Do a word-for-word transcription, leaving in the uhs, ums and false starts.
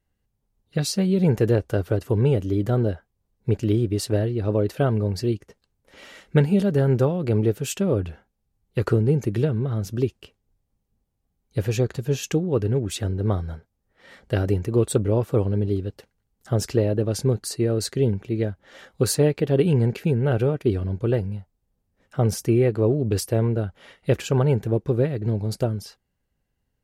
Jag säger inte detta för att få medlidande. Mitt liv i Sverige har varit framgångsrikt. Men hela den dagen blev förstörd. Jag kunde inte glömma hans blick. Jag försökte förstå den okände mannen. Det hade inte gått så bra för honom i livet. Hans kläder var smutsiga och skrynkliga och säkert hade ingen kvinna rört vid honom på länge. Hans steg var obestämda eftersom han inte var på väg någonstans.